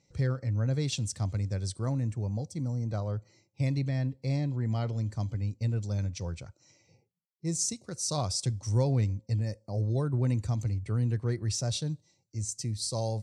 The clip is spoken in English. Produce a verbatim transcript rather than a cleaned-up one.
repair and renovations company that has grown into a multi-million dollar handyman and remodeling company in Atlanta, Georgia. His secret sauce to growing in an award-winning company during the Great Recession is to solve